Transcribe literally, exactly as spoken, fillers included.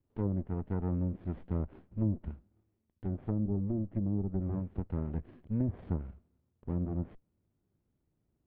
Pone che la terra non si sta muta, pensando all'ultima ora del non totale, né sa quando ne